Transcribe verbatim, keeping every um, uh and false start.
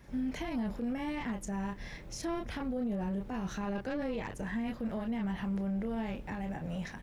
ถ้าอย่างนั้นคุณแม่อาจจะชอบทำบุญอยู่แล้วหรือเปล่าคะแล้วก็เลยอยากจะให้คุณโอ๊ตเนี่ยมาทำบุญด้วยอะไรแบบนี้ค่ะ